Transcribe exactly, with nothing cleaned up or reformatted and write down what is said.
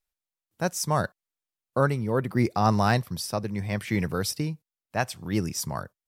That's smart. Earning your degree online from Southern New Hampshire University? That's really smart.